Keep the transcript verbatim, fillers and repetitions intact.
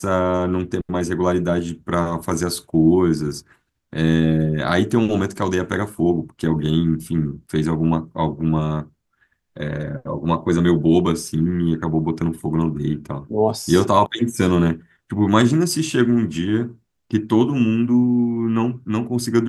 a não ter mais regularidade para fazer as coisas. É, aí tem um momento que a aldeia pega fogo, porque alguém, enfim, fez alguma, alguma, é, alguma coisa meio boba assim e acabou botando fogo na aldeia e tal. E eu Nossa. tava pensando, né? Tipo, imagina se chega um dia que todo mundo não, não consiga